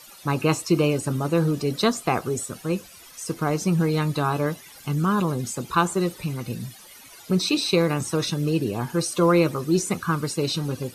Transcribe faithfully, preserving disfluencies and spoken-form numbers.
My guest today is a mother who did just that recently, surprising her young daughter and modeling some positive parenting. When she shared on social media her story of a recent conversation with her